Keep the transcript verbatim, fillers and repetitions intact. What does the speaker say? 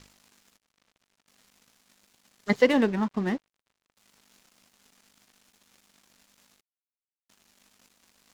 ¿En serio es lo que más comes?